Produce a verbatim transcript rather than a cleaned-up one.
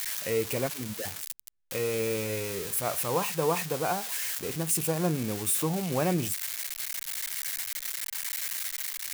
آه كلام من ده. آه ف- فواحده واحده بقى لقيت نفسي فعلا وسطهم وانا مش